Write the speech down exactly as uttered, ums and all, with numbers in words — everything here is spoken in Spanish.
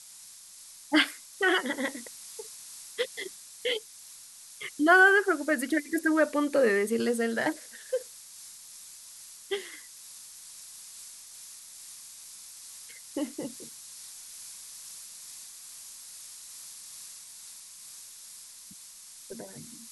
No, no te preocupes, de hecho ahorita estuve a punto de decirle Zelda.